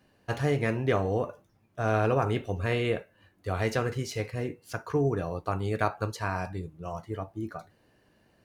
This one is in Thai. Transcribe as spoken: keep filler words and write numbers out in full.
อ่ะถ้าอย่างนั้นเดี๋ยวเอ่อระหว่างนี้ผมให้เดี๋ยวให้เจ้าหน้าที่เช็คให้สักครู่เดี๋ยวตอนนี้รับน้ำชาดื่มรอที่ล็อบบี้ก่อน